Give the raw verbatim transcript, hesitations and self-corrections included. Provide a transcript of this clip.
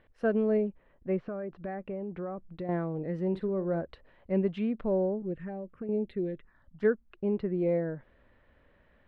Suddenly, they saw its back end drop down as into a rut, and the gee-pole, with Hal clinging to it, jerk into the air.